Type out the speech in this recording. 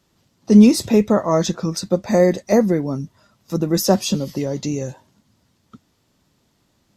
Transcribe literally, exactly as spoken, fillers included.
The newspaper articles prepared everyone for the reception of the idea.